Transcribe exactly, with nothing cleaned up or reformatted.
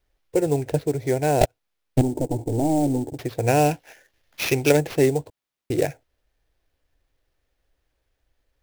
pero nunca surgió nada. Nunca pasó nada, nunca se hizo nada. Simplemente seguimos y ya.